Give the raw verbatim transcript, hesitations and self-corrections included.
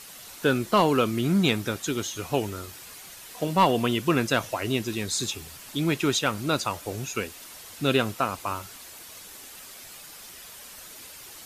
等到了明年的这个时候呢，恐怕我们也不能再怀念这件事情了，因为就像那场洪水，那辆大巴，